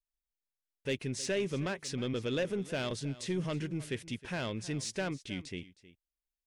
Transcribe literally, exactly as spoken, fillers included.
They can save a maximum of eleven thousand two hundred fifty pounds in stamp duty.